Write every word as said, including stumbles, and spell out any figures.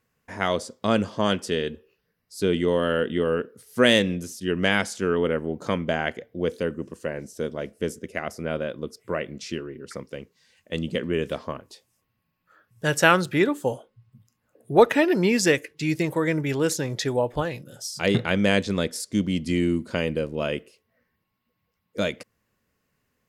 house unhaunted, so your your friends, your master or whatever, will come back with their group of friends to like visit the castle now that it looks bright and cheery or something, and you get rid of the haunt. That sounds beautiful. What kind of music do you think we're going to be listening to while playing this? I, I imagine like Scooby-Doo kind of like like